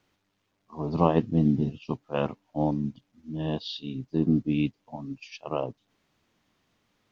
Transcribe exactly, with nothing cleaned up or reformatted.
Oedd rhaid mynd i'r swper, ond wnes i ddim byd ond siarad.